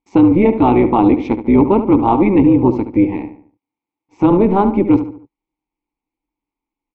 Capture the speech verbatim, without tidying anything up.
संघीय कार्यपालिक शक्तियों पर प्रभावी नहीं हो सकती है। संविधान की